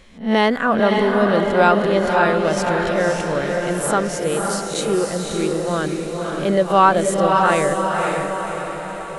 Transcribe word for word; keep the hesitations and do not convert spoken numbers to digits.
Men outnumber women throughout the entire Western Territory, in some states two and three to one, in Nevada still higher.